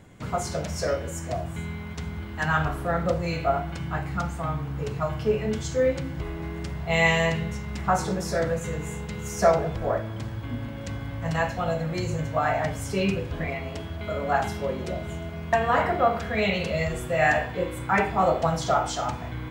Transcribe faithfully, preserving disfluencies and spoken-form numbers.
customer service skills. And I'm a firm believer. I come from the healthcare industry, and customer service is so important. And that's one of the reasons why I've stayed with Cranny for the last four years. What I like about Cranny is that it's, I call it one-stop shopping.